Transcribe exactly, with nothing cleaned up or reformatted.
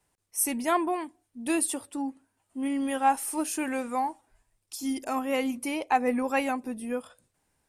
C'est bien bon, deux surtout, murmura Fauchelevent, qui, en réalité, avait l'oreille un peu dure.